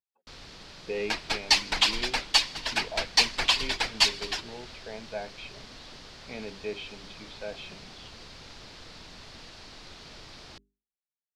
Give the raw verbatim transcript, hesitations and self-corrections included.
They can be used to authenticate individual transactions in addition to sessions.